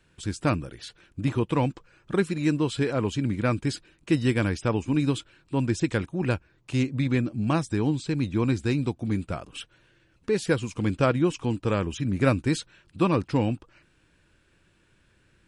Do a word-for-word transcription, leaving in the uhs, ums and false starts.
estándares, dijo Trump, refiriéndose a los inmigrantes que llegan a Estados Unidos, donde se calcula que viven más de once millones de indocumentados. Pese a sus comentarios contra los inmigrantes, Donald Trump